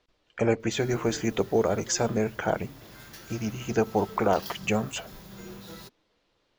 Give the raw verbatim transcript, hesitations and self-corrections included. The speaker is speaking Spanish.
El episodio fue escrito por Alexander Kane y dirigido por Clark Johnson.